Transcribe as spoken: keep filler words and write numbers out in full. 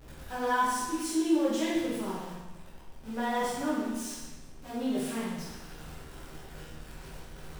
Alas, speak to me more gently, Father. In my last moments, I need a friend.